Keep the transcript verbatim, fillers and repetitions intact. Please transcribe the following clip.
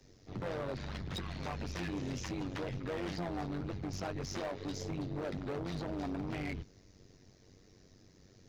About to see and see what goes on, and look inside yourself and see what goes on, man.